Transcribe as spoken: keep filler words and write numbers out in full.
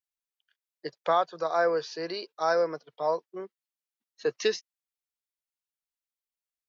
It is part of the Iowa City, Iowa Metropolitan Statistical Area.